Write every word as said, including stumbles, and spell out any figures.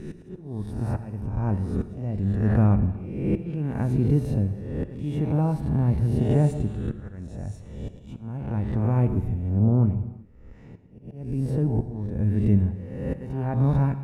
Fools decide if the palace is dead into the garden, thinking as he did so that he should last night have suggested to the princess she might like to ride with him in the morning. He had been so bored over dinner that he had not acted